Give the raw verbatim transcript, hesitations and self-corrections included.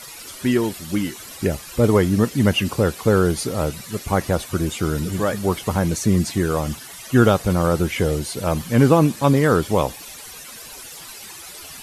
feels weird. Yeah. By the way, you you mentioned Claire. Claire is uh, the podcast producer and right. works behind the scenes here on Geared Up and our other shows, um, and is on, on the air as well.